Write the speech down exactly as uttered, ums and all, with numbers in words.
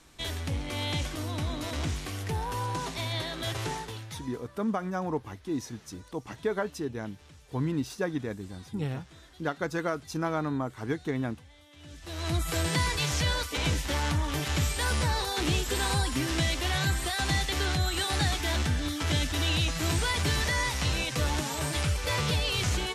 수습이 어떤 방향으로 바뀌어 있을지 또 바뀌어갈지에 대한 고민이 시작이 돼야 되지 않습니까? 예. 근데 아까 제가 지나가는 말 가볍게 그냥